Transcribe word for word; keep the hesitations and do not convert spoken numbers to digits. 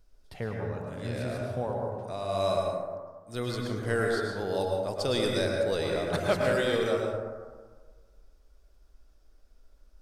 terrible at that. Yeah. It was just horrible. Uh, there was a comparison. Well, I'll, I'll tell you that play. Uh, Mariota